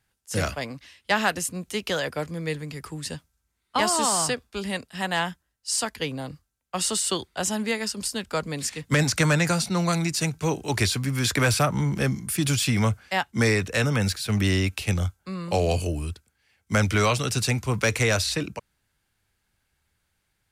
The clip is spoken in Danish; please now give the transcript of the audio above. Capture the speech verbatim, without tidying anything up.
tilbringe. Ja. Jeg har det sådan, det gad jeg godt med Melvin Kakusa. Jeg oh. synes simpelthen, han er så grineren. Og så sød. Altså, han virker som sådan et godt menneske. Men skal man ikke også nogle gange lige tænke på, okay, så vi skal være sammen fireogtyve timer ja. med et andet menneske, som vi ikke kender mm. overhovedet. Man bliver også nødt til at tænke på, hvad kan jeg selv...